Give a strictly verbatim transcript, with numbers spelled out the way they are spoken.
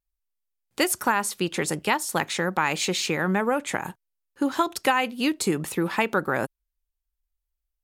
This class features a guest lecture by Shishir Mehrotra, who helped guide YouTube through hypergrowth.